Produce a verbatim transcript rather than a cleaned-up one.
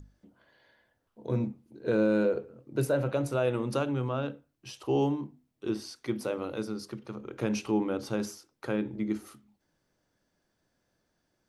Und äh, bist einfach ganz alleine. Und sagen wir mal, Strom, es gibt's einfach, also es gibt keinen Strom mehr. Das heißt, kein, die, Gef-